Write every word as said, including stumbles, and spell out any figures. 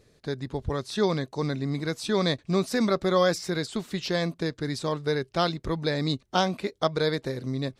di popolazione con l'immigrazione non sembra però essere sufficiente per risolvere tali problemi anche a breve termine.